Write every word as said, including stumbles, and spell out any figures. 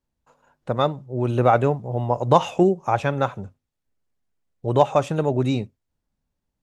تمام، واللي بعدهم هم ضحوا عشاننا احنا، وضحوا عشان اللي موجودين.